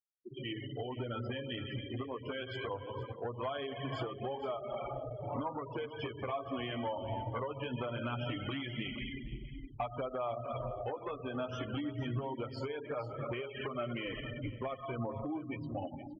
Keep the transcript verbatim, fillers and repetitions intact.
ovdje na zemlji, vrlo često odvajajući se od Boga, mnogo češće praznujemo rođendane naših bližnjih, a kada odlaze naši bližnji iz ovoga sveta, teško nam je i plačemo, tužni smo.